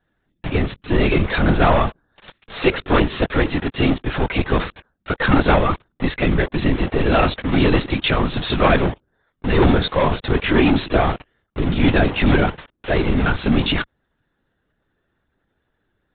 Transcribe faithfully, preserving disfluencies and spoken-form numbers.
against Seigen Kanazawa. Six points separated the teams before kickoff. For Kanazawa, this game represented their last realistic chance of survival. They almost got off to a dream start when Yudai Kimura played in Masamichi.